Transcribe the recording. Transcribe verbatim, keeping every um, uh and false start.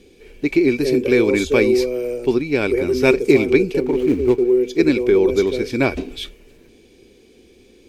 de que el desempleo en el país podría alcanzar el veinte por ciento en el peor de los escenarios.